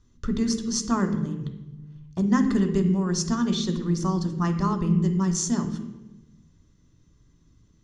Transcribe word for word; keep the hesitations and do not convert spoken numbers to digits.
produced was startling, and none could have been more astonished at the result of my daubing than myself.